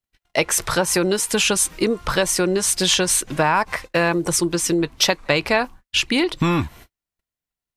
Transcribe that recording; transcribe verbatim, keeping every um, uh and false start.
expressionistisches, impressionistisches Werk, ähm, das so ein bisschen mit Chet Baker spielt. Hm.